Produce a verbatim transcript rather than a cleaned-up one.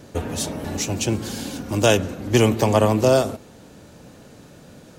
Ошон үчүн мындай бир өңүттөн караганда